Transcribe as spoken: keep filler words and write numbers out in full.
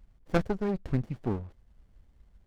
Saturday twenty-fourth.